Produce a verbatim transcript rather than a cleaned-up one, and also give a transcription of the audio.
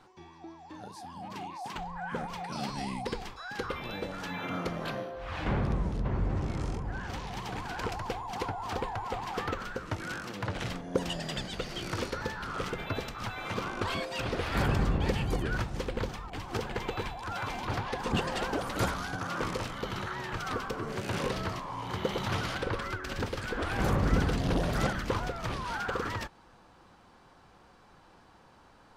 The zombies are coming.